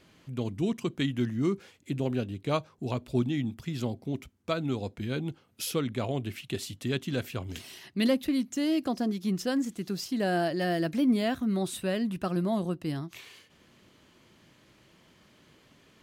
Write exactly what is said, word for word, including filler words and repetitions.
dans d'autres pays de l'U E et dans bien des cas aura prôné une prise en compte pan-européenne, seul garant d'efficacité, a-t-il affirmé. Mais l'actualité, Quentin Dickinson, c'était aussi la, la, la plénière mensuelle du Parlement européen.